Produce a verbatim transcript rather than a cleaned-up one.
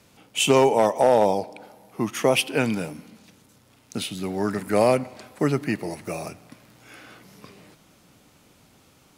So are all who trust in them. This is the word of God for the people of God.